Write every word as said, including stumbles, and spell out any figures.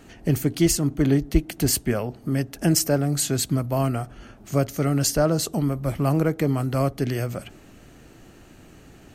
en verkies om politiek te speel met instellings soos Mbana, wat veronderstel is om 'n belangrike mandaat te lewer.